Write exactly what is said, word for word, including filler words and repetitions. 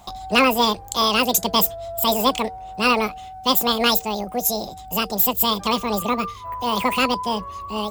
nalaze e, različite pesme. Sa izuzetkom, naravno, pesme Majstori u kući, zatim Srce, Telefon iz groba, e, Hohabet, e,